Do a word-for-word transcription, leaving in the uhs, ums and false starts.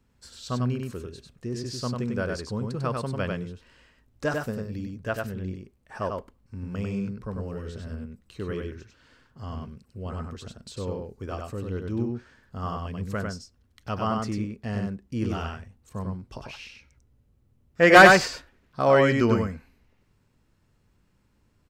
some need for this. This is something that is going to help some venues, definitely, definitely help main promoters and curators, um, one hundred percent. So without further ado, uh, my new friends, Avanti and Eli from Posh. Hey guys, how are you doing?